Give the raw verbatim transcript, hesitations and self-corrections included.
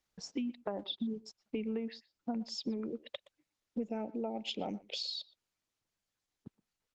The seedbed needs to be loose and smoothed without large lumps.